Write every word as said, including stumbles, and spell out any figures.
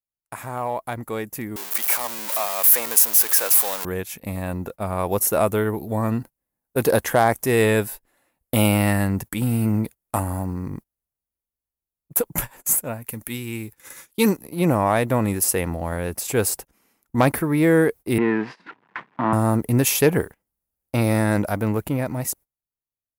how I'm going to become uh, famous and successful and rich, and uh, what's the other one? Attractive, and being um the best that I can be. You, you know, I don't need to say more. It's just my career is um in the shitter, and I've been looking at my